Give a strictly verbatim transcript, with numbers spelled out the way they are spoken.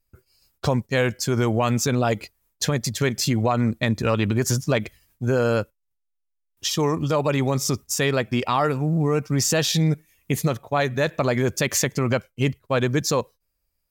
compared to the ones in like twenty twenty-one and early, because it's like the, sure, nobody wants to say like the R word recession. It's not quite that, but like the tech sector got hit quite a bit. So